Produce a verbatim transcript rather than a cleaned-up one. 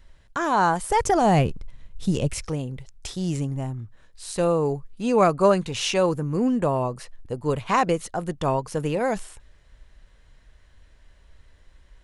"Ah, Satellite!" he exclaimed, teasing them. "So you are going to show the moon dogs the good habits of the dogs of the earth."